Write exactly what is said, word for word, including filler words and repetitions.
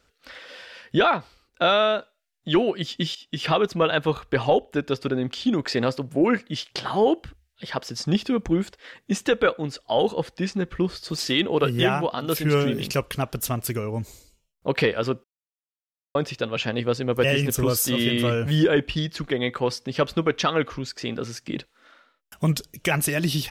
Ja, äh, jo, ich, ich, ich habe jetzt mal einfach behauptet, dass du den im Kino gesehen hast, obwohl ich glaube, ich habe es jetzt nicht überprüft, ist der bei uns auch auf Disney Plus zu sehen oder ja, irgendwo anders für, im Streaming? Ich glaube, knappe zwanzig Euro. Okay, also neunzig dann wahrscheinlich, was immer bei ja, Disney Plus die V I P-Zugänge kosten. Ich habe es nur bei Jungle Cruise gesehen, dass es geht. Und ganz ehrlich, ich